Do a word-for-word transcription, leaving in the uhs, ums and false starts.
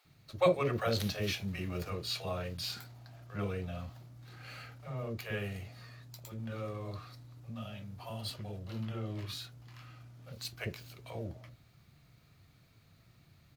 So what would a presentation be without slides, really now? Okay, window, nine possible windows. Let's pick, th- oh.